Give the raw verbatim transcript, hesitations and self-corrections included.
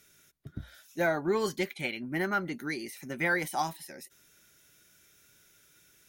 There are rules dictating minimum degrees for the various officers.